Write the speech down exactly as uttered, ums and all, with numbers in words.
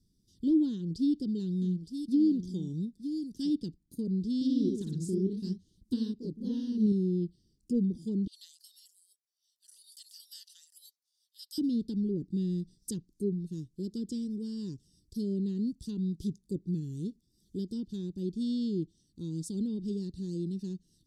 ระหว่างที่กำลังยื่นของให้กับคนที่สั่งซื้อนะคะปรากฏว่ามีกลุ่มคนที่ไหนก็ไม่รู้รุมกันเข้ามาถ่ายรูปแล้วก็มีตำรวจมาจับกุมค่ะแล้วก็แจ้งว่าเธอนั้นทำผิดกฎหมายแล้วก็พาไปที่สน.พญาไทนะคะ